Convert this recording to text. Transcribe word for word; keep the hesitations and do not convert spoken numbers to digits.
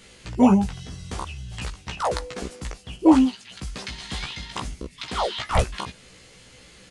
Ooh. Ooh.